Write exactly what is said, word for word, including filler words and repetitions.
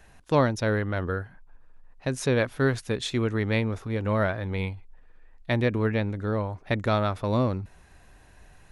Florence, I remember, had said at first that she would remain with Leonora and me, and Edward and the girl had gone off alone.